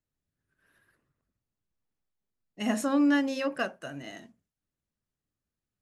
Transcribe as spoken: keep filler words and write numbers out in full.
いや、そんなに良かったね。